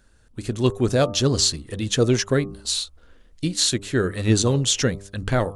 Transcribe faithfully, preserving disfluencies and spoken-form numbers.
We could look without jealousy at each other's greatness, each secure in his own strength and power.